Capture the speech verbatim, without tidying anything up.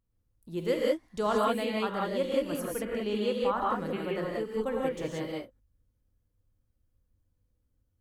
இது டால்பினை அதன் இயற்கை வசிப்பிடத்திலேயே பார்த்து மகிழ்வதற்கு புகழ் பெற்றது.